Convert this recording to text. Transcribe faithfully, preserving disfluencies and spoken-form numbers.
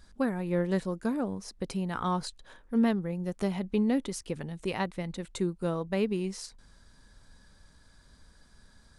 "Where are your little girls?" Bettina asked, remembering that there had been notice given of the advent of two girl babies.